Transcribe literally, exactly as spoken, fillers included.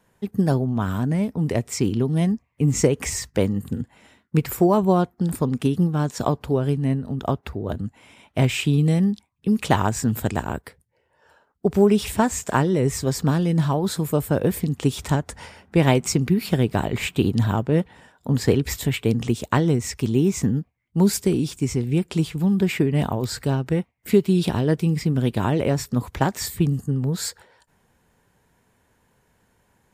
Romane und Erzählungen in sechs Bänden mit Vorworten von Gegenwartsautorinnen und Autoren, erschienen im Glasen Verlag. Obwohl ich fast alles, was Marlen Haushofer veröffentlicht hat, bereits im Bücherregal stehen habe und selbstverständlich alles gelesen, musste ich diese wirklich wunderschöne Ausgabe, für die ich allerdings im Regal erst noch Platz finden muss,